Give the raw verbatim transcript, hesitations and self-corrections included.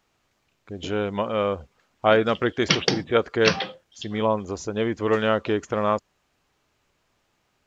keďže aj napriek tej stoštyridsiatke si Milan zase nevytvoril nejaký extra náskok.